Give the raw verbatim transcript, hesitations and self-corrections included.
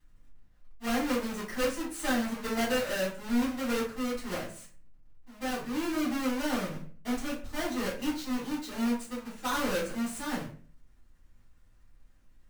One of these accursed sons of the Nether Earth leave the way clear to us, that we may be alone, and take pleasure each in each amidst the flowers and the sun.